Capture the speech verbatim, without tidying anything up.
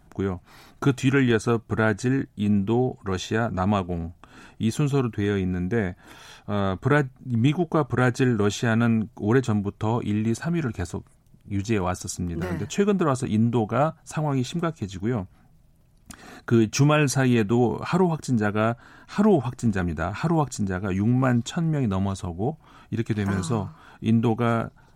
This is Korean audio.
고요. 그 뒤를 이어서 브라질, 인도, 러시아, 남아공 이 순서로 되어 있는데 어, 브라, 미국과 브라질, 러시아는 오래전부터 일, 이, 삼 위를 계속 유지해 왔었습니다. 그런데 네. 최근 들어와서 인도가 상황이 심각해지고요. 그 주말 사이에도 하루 확진자가 하루 확진자입니다. 하루 확진자가 육만 천 명이 넘어서고 이렇게 되면서 아. 인도가